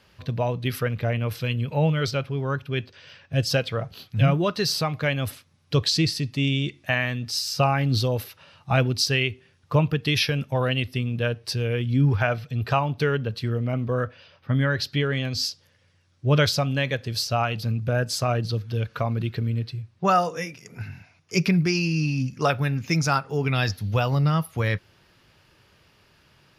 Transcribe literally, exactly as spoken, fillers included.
about different kind of uh, new owners that we worked with, et cetera. Mm-hmm. Uh, what is some kind of toxicity and signs of, I would say, competition or anything that uh, you have encountered that you remember from your experience? What are some negative sides and bad sides of the comedy community? Well, it, it can be like when things aren't organized well enough, where